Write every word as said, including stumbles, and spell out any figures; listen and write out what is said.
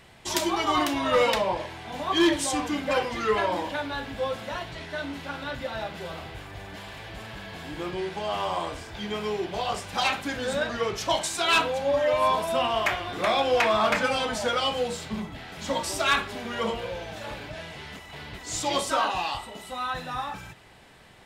Şutunda golü vuruyor. İlk şutunda vuruyor. Gerçekten mükemmel bir gol. Gerçekten mükemmel bir ayak bu ara. İnanılmaz. İnanılmaz. Tertemiz evet. vuruyor. Çok sert Oo. vuruyor. Bravo. Ercan abi selam olsun. Çok sert vuruyor. Sosa. Sosa'yla